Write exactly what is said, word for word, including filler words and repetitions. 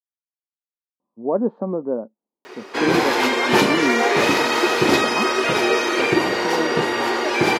what are some of the, the things that you can do